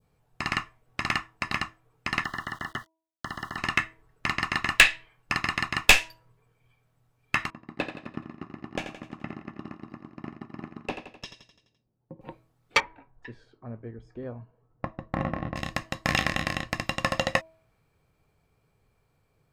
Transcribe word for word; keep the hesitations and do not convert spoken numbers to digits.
Just on a bigger scale.